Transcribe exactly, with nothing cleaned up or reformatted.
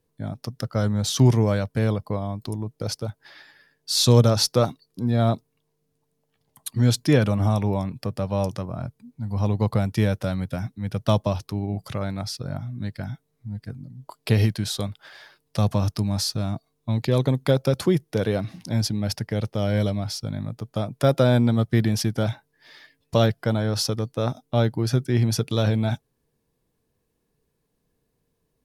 ja totta kai myös surua ja pelkoa on tullut tästä sodasta. Ja myös tiedonhalu on tota valtava, että niin halu koko ajan tietää, mitä, mitä tapahtuu Ukrainassa ja mikä, mikä kehitys on tapahtumassa. Ja onkin alkanut käyttää Twitteriä ensimmäistä kertaa elämässä, niin mä, tota, tätä ennen mä pidin sitä paikkana, jossa tota, aikuiset ihmiset lähinnä